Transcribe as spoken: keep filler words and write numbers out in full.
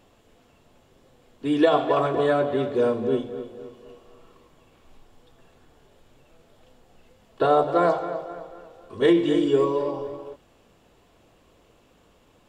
Dila paranya digambi tata medio